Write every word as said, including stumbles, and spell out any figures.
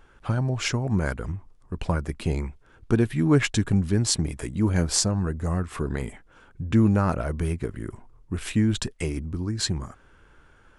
"I am all sure, madam," replied the King, "but if you wish to convince me that you have some regard for me, do not, I beg of you, refuse to aid Bellissima."